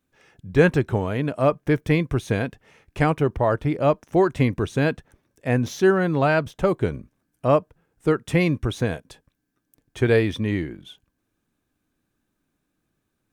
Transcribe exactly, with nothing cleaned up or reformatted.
DentaCoin up fifteen percent, Counterparty up fourteen percent, and Sirin Labs token up thirteen percent. Today's news.